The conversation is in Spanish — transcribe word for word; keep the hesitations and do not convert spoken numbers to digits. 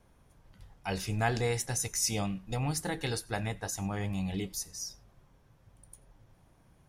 Al final de esta sección demuestra que los planetas se mueven en elipses.